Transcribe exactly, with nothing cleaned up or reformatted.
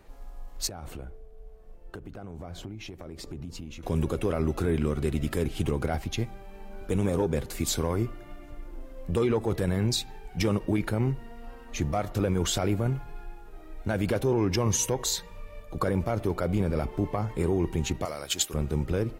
Se află capitanul vasului, șef al expediției și conducător al lucrărilor de ridicări hidrografice, pe nume Robert Fitzroy, doi locotenenți, John Wickham și Bartholomew Sullivan, navigatorul John Stokes, cu care împarte o cabină de la Pupa, eroul principal al acestor întâmplări,